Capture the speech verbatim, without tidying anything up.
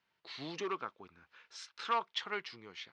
구조를 갖고 있는 스트럭처를 중요시합니다.